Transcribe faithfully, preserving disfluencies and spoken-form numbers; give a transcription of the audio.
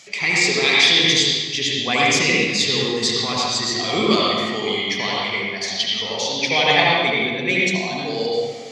case of actually just, just waiting until this crisis is over before you try and get a message across and try to help people in the meantime, or